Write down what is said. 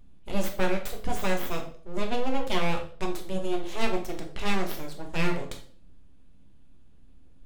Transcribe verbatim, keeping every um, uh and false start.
It is better to possess it, living in a garret, than to be the inhabitant of palaces without it.